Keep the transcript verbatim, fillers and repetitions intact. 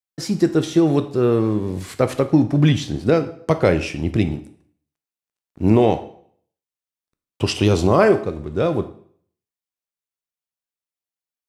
Носить это все вот э, в, в такую публичность, да, пока еще не принято. Но то, что я знаю, как бы, да, вот